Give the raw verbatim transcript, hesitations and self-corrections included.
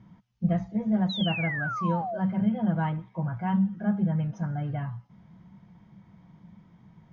Després de la seva graduació, la carrera de ball, com a cant, ràpidament s'enlairà.